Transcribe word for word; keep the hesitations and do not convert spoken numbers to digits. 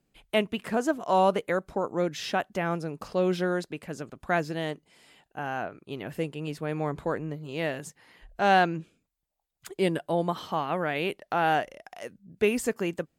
And because of all the airport road shutdowns and closures, because of the president, um, you know, thinking he's way more important than he is, um, in Omaha, right? Uh, basically, the